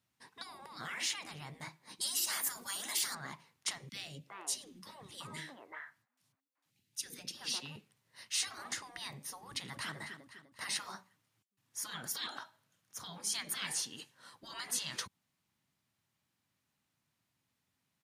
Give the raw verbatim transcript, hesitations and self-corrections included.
怒目而视的人们一下子围了上来，准备进攻列那。就在这时，狮王出面阻止了他们。他说：“算了算了，从现在起，我们解除。”